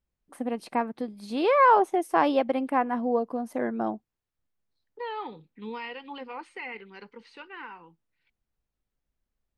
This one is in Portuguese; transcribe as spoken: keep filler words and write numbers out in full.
Você praticava todo dia ou você só ia brincar na rua com seu irmão? Não, não era, não levava a sério, não era profissional.